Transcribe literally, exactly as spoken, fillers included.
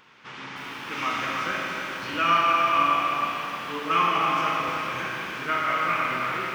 के माध्यम से जिला प्रोग्राम ऑफिसर होते हैं, जिला कल्याण अधिकारी